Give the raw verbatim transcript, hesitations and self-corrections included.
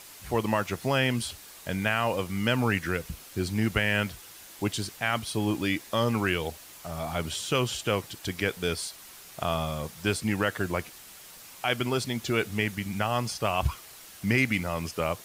for the March of Flames, and now of Memory Drip, his new band, which is absolutely unreal. Uh, I was so stoked to get this uh, this new record. Like, I've been listening to it maybe nonstop, maybe nonstop